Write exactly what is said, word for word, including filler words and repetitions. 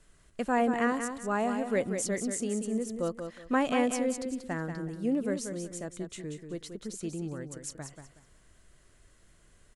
If I am asked why I have written certain scenes in this book, my answer is to be found in the universally accepted truth which the preceding words express.